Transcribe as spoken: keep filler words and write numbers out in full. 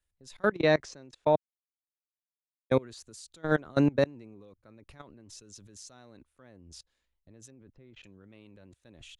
His hearty accents fall. Noticed the stern, unbending look on the countenances of his silent friends, and his invitation remained unfinished.